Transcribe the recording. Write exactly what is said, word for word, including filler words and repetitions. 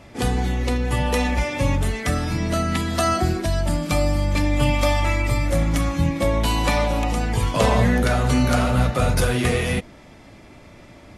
Om Gam Ganapataye